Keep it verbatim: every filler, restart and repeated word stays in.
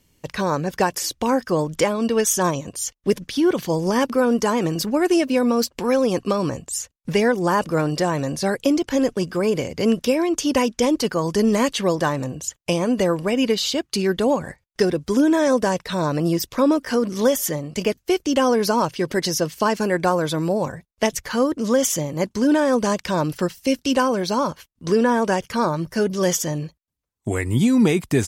dot com have got sparkle down to a science with beautiful lab-grown diamonds worthy of your most brilliant moments. Their lab-grown diamonds are independently graded and guaranteed identical to natural diamonds, and they're ready to ship to your door. Go to Blue Nile dot com and use promo code LISTEN to get fifty dollars off your purchase of five hundred dollars or more. That's code LISTEN at Blue Nile dot com for fifty dollars off. Blue Nile dot com, code LISTEN. When you make decisions